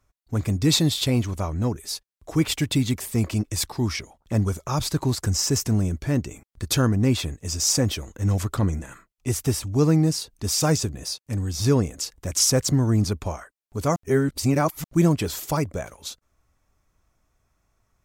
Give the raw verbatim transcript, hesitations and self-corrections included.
When conditions change without notice, quick strategic thinking is crucial. And with obstacles consistently impending, determination is essential in overcoming them. It's this willingness, decisiveness, and resilience that sets Marines apart. With our air, we don't just fight battles.